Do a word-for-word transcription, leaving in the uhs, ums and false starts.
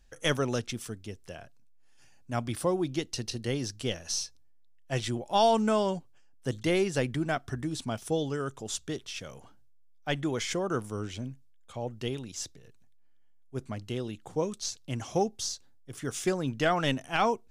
ever let you forget that. Now, before we get to today's guest, as you all know, the days I do not produce my full lyrical spit show, I do a shorter version called Daily Spit with my daily quotes in hopes if you're feeling down and out